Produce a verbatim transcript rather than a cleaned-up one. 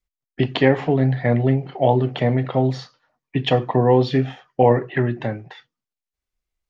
Be careful in handling all the chemicals which are corrosive or irritant.